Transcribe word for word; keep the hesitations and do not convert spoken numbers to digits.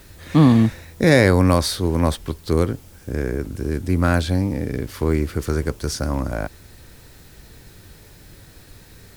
Hum. É, o nosso, o nosso produtor uh, de, de imagem uh, foi, foi fazer captação a